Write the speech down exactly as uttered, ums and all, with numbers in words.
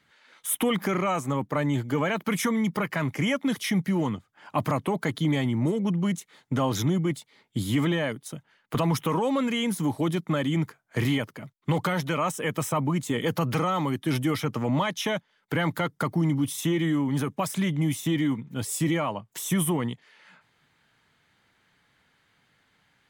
Столько разного про них говорят, причем не про конкретных чемпионов, а про то, какими они могут быть, должны быть, являются. Потому что Роман Рейнс выходит на ринг редко. Но каждый раз это событие, это драма, и ты ждешь этого матча прям как какую-нибудь серию, не знаю, последнюю серию сериала в сезоне.